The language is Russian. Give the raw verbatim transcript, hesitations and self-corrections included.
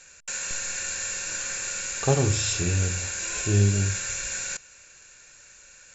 карусель фильм